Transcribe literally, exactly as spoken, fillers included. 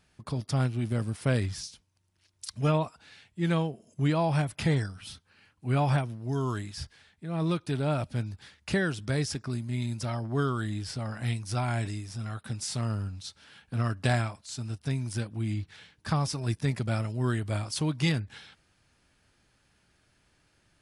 difficult times we've ever faced. Well, you know, we all have cares. We all have worries. You know, I looked it up, and cares basically means our worries, our anxieties, and our concerns, and our doubts, and the things that we constantly think about and worry about. So again,